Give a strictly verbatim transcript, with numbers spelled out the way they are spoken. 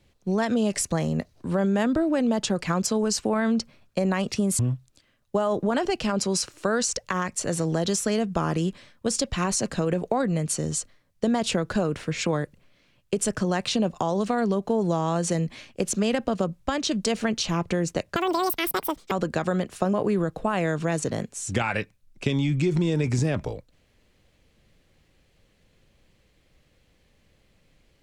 Let me explain. Remember when Metro Council was formed in nineteen seventy? Mm-hmm. Well, one of the council's first acts as a legislative body was to pass a code of ordinances, the Metro Code for short. It's a collection of all of our local laws, and it's made up of a bunch of different chapters that cover various aspects of how the government funds what we require of residents. Got it. Can you give me an example?